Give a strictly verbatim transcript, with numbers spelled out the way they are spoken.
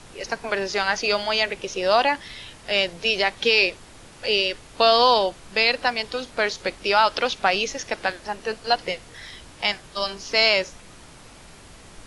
esta conversación ha sido muy enriquecedora, eh, ya que eh, puedo ver también tu perspectiva a otros países que tal vez antes la tenían. Entonces